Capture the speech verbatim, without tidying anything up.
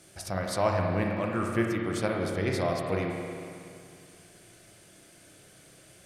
Last time I saw him win under fifty percent of his faceoffs, but he